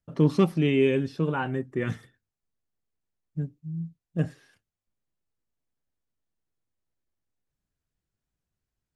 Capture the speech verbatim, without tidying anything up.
توصف لي الشغل على النت يعني.